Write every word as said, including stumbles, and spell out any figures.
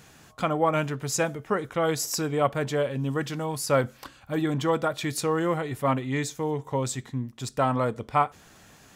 kind of one hundred percent, but pretty close to the arpeggiator in the original. So I hope you enjoyed that tutorial. Hope you found it useful. Of course, you can just download the pack.